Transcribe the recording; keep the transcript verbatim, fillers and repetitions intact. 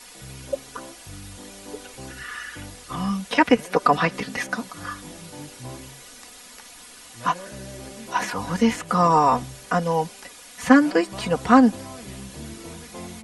ああ、キャベツとかも入ってるんですか？あ、あ、そうですか。あの、サンドイッチのパン